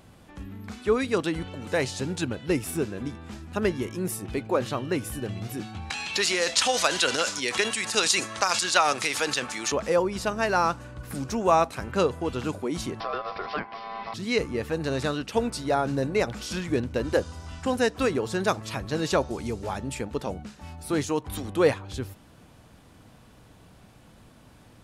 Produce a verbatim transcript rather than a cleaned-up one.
由于有着与古代神祇们类似的能力，他们也因此被冠上类似的名字。这些超凡者呢，也根据特性大致上可以分成，比如说 L E 伤害啦、辅助啊、坦克或者是回血者。职业也分成了像是冲击啊、能量支援等等，撞在队友身上产生的效果也完全不同。所以说组队啊是。